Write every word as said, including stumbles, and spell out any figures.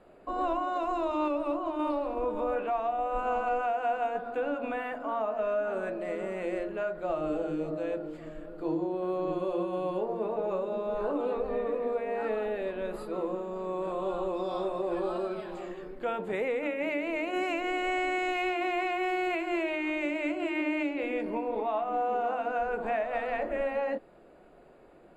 वो रात में आने लगा है को रसूल कभी